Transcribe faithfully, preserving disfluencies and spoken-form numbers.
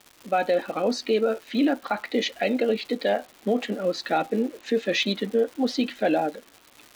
war der Herausgeber vieler praktisch eingerichteter Notenausgaben für verschiedene Musikverlage.